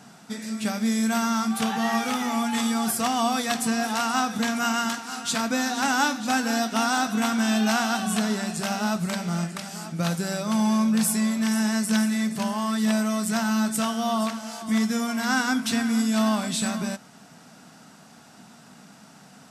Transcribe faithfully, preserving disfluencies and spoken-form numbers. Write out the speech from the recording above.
کبیرم تو بارونی و سایت ابر من، شب اول قبرم لحظه جبر من، بد عمری سینه زنی پای روزت آقا، میدونم که میای شب